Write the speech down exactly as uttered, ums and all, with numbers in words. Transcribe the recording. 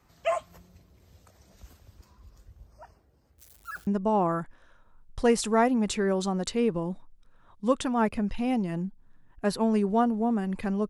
in the bar, placed writing materials on the table, looked at my companion as only one woman can look